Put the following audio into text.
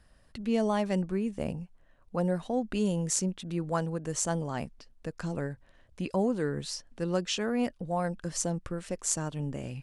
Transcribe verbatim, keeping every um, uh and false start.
to be alive and breathing, when her whole being seemed to be one with the sunlight, the color, the odors, the luxuriant warmth of some perfect Saturn day.